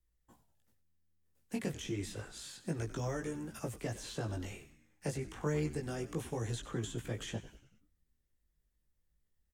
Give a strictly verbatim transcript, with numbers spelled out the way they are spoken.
Think of Jesus in the Garden of Gethsemane as he prayed the night before his crucifixion.